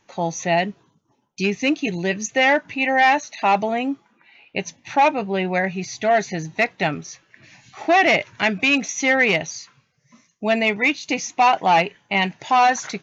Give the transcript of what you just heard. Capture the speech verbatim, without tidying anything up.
Cole said. Do you think he lives there? Peter asked, hobbling. It's probably where he stores his victims. Quit it! I'm being serious. When they reached a spotlight and paused to